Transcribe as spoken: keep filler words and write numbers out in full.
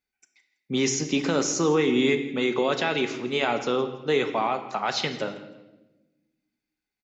米斯蒂克是位于美国加利福尼亚州内华达县的